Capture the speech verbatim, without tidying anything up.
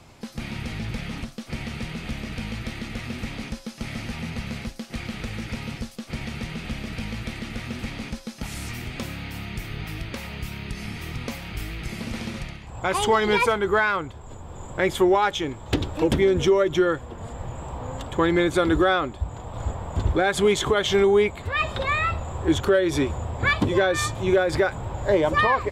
That's twenty minutes underground. Thanks for watching. Hope you enjoyed your twenty minutes underground. Last week's question of the week is crazy. You guys, you guys got. Hey, I'm talking.